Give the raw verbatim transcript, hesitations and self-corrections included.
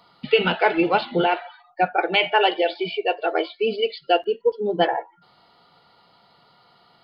sistema cardiovascular que permeta l'exercici de treballs físics de tipus moderat.